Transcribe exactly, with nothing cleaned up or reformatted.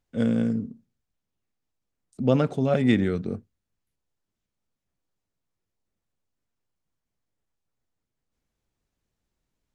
Ee, Bana kolay geliyordu.